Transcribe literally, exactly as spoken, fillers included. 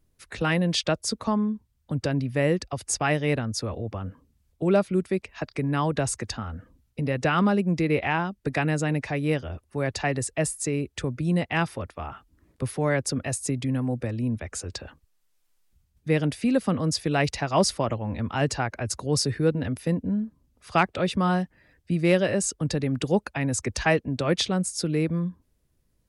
kleinen Stadt zu kommen und dann die Welt auf zwei Rädern zu erobern. Olaf Ludwig hat genau das getan. In der damaligen D D R begann er seine Karriere, wo er Teil des S C Turbine Erfurt war, bevor er zum S C Dynamo Berlin wechselte. Während viele von uns vielleicht Herausforderungen im Alltag als große Hürden empfinden, fragt euch mal, wie wäre es, unter dem Druck eines geteilten Deutschlands zu leben?